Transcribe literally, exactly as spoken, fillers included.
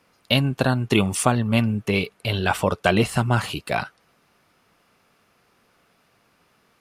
Entran triunfalmente en la fortaleza mágica.